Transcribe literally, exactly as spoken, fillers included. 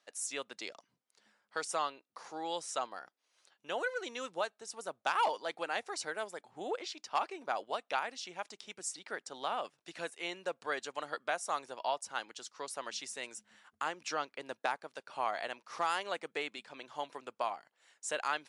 It sealed the deal. Her song, Cruel Summer. No one really knew what this was about. Like, when I first heard it, I was like, who is she talking about? What guy does she have to keep a secret to love? Because in the bridge of one of her best songs of all time, which is Cruel Summer, she sings, I'm drunk in the back of the car, and I'm crying like a baby coming home from the bar. Said I'm